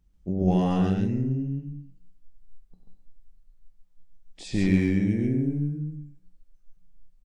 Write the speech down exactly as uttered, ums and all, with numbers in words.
One, two,